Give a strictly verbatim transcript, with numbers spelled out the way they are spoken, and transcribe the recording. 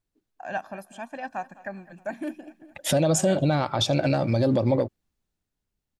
لا خلاص مش عارفه ليه قطعتك، كمل طيب. فانا مثلا انا عشان انا مجال برمجه